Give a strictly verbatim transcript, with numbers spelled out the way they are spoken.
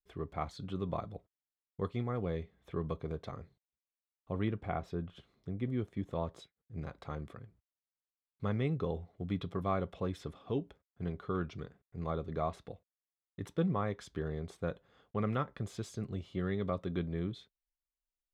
through a passage of the Bible, working my way through a book at a time. I'll read a passage and give you a few thoughts in that time frame. My main goal will be to provide a place of hope and encouragement in light of the gospel. It's been my experience that when I'm not consistently hearing about the good news,